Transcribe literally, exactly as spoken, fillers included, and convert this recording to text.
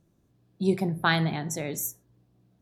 you can find the answers